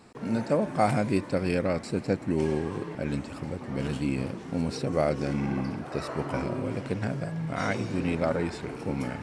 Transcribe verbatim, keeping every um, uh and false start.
نتوقع هذه التغييرات ستتلو الانتخابات البلدية ومستبعد أن تسبقها، ولكن هذا ما عائد إلى رئيس الحكومة.